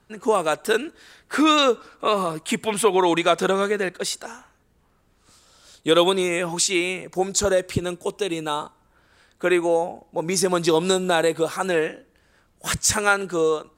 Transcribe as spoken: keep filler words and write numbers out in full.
그와 같은 그 어, 기쁨 속으로 우리가 들어가게 될 것이다. 여러분이 혹시 봄철에 피는 꽃들이나 그리고 뭐 미세먼지 없는 날의 그 하늘, 화창한 그